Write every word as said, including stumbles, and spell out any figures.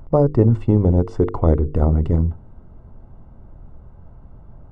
but in a few minutes it quieted down again.